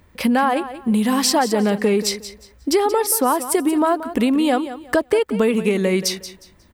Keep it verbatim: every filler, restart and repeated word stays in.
देखनाइ निराशाजनक अछि जे हमर स्वास्थ्य बीमाक प्रीमियम कतेक बढ़ि गेल अछि।